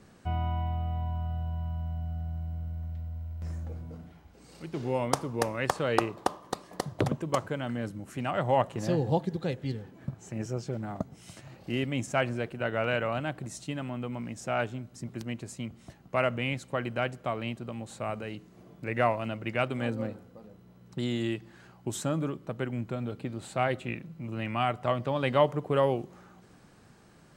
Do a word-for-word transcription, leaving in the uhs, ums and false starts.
Muito bom, muito bom. É isso aí. Muito bacana mesmo. O final é rock, né? Esse é o rock do caipira. Sensacional. E mensagens aqui da galera. A Ana Cristina mandou uma mensagem, simplesmente assim, parabéns, qualidade e talento da moçada aí. Legal, Ana, obrigado mesmo aí. E o Sandro está perguntando aqui do site do Neymar e tal, então é legal procurar o,